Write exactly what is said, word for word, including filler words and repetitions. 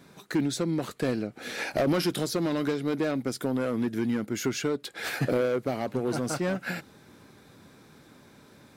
que nous sommes mortels. Alors moi, je transforme en langage moderne parce qu'on est, on est devenu un peu chochotte euh, par rapport aux anciens.